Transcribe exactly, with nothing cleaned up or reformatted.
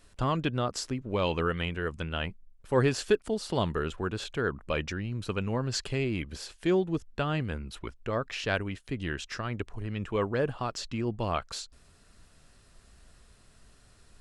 Tom did not sleep well the remainder of the night, for his fitful slumbers were disturbed by dreams of enormous caves filled with diamonds, with dark, shadowy figures trying to put him into a red-hot steel box.